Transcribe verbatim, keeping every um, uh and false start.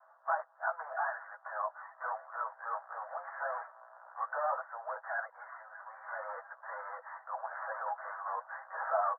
like, I mean, honestly, Bill, you know, you know, you know, we say, regardless of what kind of issues we've had in the past, you know, we say, okay, look, it's our